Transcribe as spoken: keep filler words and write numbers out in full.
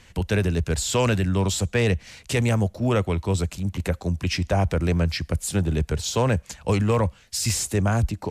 potere delle persone, del loro sapere. Chiamiamo cura qualcosa che implica complicità per l'emancipazione delle persone o il loro sistematico